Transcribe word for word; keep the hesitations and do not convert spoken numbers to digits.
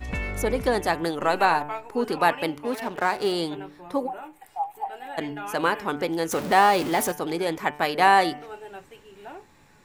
ส่วนที่เกินจากหนึ่งร้อยบาทผู้ถือบัตรเป็นผู้ชำระเองทุกสามารถถอนเป็นเงินสดได้และสะสมในเดือนถัดไปได้